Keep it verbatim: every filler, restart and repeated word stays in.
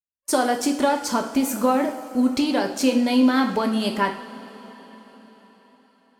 चलचित्र छत्तीसगढ, उटी र चेन्नईमा बनिएका